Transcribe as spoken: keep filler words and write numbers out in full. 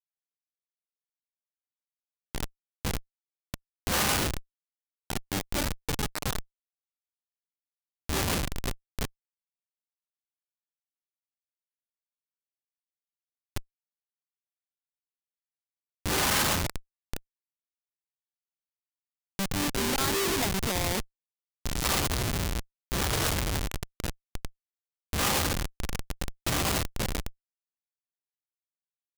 Monumental.